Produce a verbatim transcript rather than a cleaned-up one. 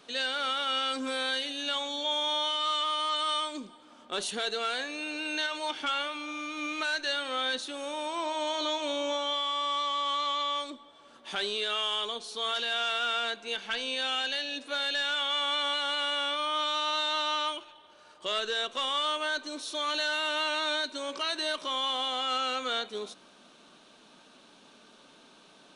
إله إلا الله أشهد أن محمدا رسول الله حي على الصلاة حي على الفلاح قد قامت الصلاة قد قامت الصلاة